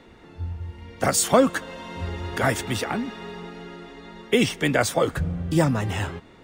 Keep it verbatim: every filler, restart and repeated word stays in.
Das Volk greift mich an? Ich bin das Volk. Ja, mein Herr.